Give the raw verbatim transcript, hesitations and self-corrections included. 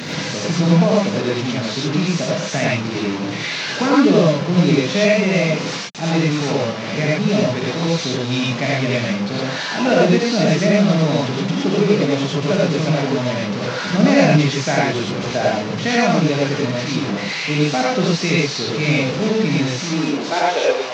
si comporta per religione assolutista, sta in piedi. Quando, come dire, cede alle riforme che avviano un percorso di cambiamento, allora le persone si rendono conto che tutto quello che abbiamo sopportato fino a quel momento non era necessario sopportarlo, c'erano delle alternative, e il fatto stesso che Putin si faccia